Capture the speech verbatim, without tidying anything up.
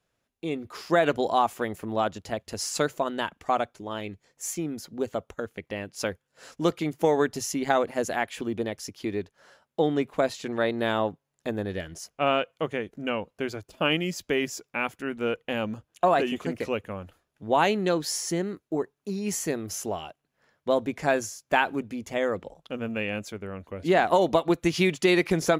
incredible offering from Logitech to surf on that product line seems with a perfect answer. Looking forward to see how it has actually been executed. Only question right now, and then it ends. Uh, okay, no. There's a tiny space after the M oh, that I can you can click, click on. Why no SIM or eSIM slot? Well, because that would be terrible. And then they answer their own question. Yeah. Oh, but with the huge data consumption